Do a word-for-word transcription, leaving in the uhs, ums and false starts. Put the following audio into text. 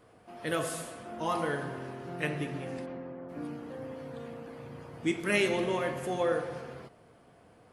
and of honor and dignity. We pray, O Lord, for